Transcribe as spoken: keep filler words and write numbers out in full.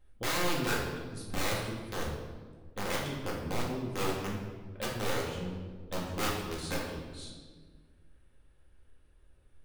One year is passed to flow, in which you can model version, adversion, and virtual settings.